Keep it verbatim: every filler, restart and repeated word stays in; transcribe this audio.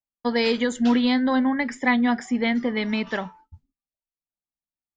de ellos muriendo en un extraño accidente de metro.